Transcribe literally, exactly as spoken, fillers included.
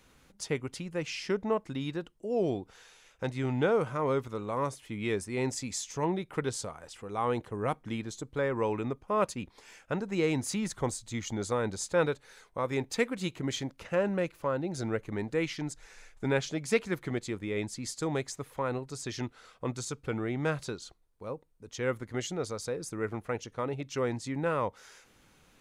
integrity, they should not lead at all. And you know how over the last few years the A N C strongly criticised for allowing corrupt leaders to play a role in the party. Under the A N C's constitution, as I understand it, while the Integrity Commission can make findings and recommendations, the National Executive Committee of the A N C still makes the final decision on disciplinary matters. Well, the chair of the commission, as I say, is the Reverend Frank Chikane. He joins you now.